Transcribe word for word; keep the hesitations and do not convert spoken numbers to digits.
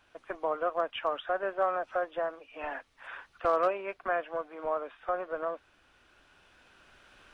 بالغ و چهارصد هزار نفر جمعیت، دارای یک مجموع بیمارستانی به نام